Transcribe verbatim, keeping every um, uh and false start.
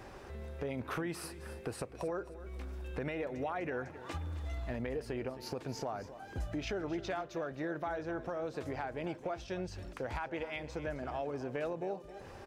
They increased the support, they made it wider, and they made it so you don't slip and slide. Be sure to reach out to our Gear Advisor pros if you have any questions. They're happy to answer them and always available.